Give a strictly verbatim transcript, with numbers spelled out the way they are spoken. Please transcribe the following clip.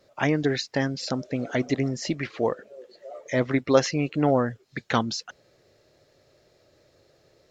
I understand something I didn't see before. Every blessing ignored becomes